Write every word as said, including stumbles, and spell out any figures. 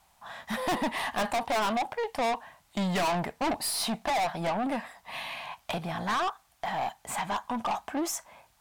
un tempérament plutôt yang ou super yang, et bien là, euh, ça va encore plus